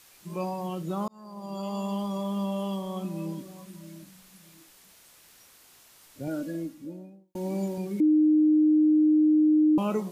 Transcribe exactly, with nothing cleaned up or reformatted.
بازان در کوی